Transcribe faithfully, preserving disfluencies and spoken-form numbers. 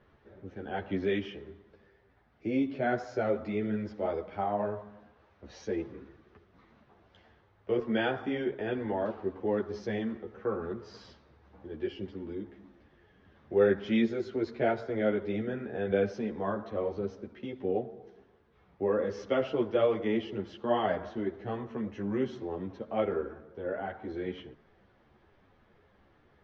with an accusation. He casts out demons by the power of Satan. Both Matthew and Mark record the same occurrence, in addition to Luke, where Jesus was casting out a demon, and as Saint Mark tells us, the people were a special delegation of scribes who had come from Jerusalem to utter their accusation.